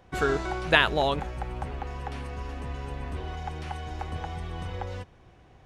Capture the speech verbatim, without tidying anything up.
for that long.